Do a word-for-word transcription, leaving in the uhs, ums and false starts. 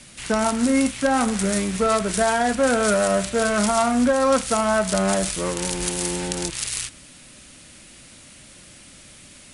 Some eat, some drink, brother diverse, the hunger will starve thy soul.